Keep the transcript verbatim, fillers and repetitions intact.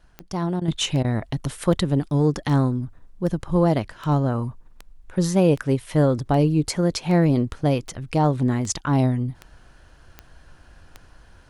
down on a chair at the foot of an old elm with a poetic hollow, prosaically filled by a utilitarian plate of galvanized iron.